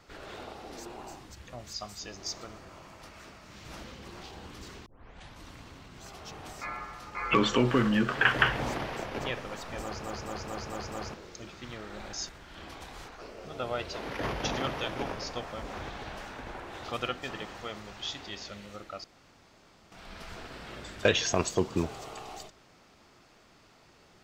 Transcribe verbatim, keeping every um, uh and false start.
Oh, some seasons, but Толстопа нет. Нет, восьми, лаз, лаз, лаз, лаз, лаз, лаз. Эльфини выносит. Ну давайте. Четвертая группа, стопаем. Квадропедрик, поем, напишите, если он не в РК. Я сейчас сам стопну.